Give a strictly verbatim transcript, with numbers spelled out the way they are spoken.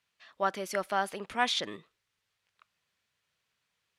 What is your first impression?